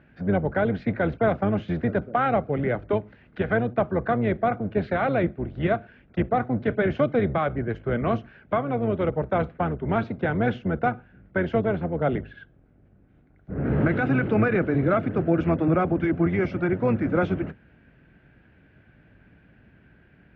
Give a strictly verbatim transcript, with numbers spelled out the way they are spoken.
Στην Αποκάλυψη, καλησπέρα Θάνο, συζητείται πάρα πολύ αυτό και φαίνεται ότι τα πλοκάμια υπάρχουν και σε άλλα υπουργεία και υπάρχουν και περισσότεροι μπάμπιδες του ενός. Πάμε να δούμε το ρεπορτάζ του Πάνου του Μάση και αμέσως μετά περισσότερες αποκαλύψεις. Με κάθε λεπτομέρεια περιγράφει το πόρισμα των ράμπο του Υπουργείου Εσωτερικών τη δράση του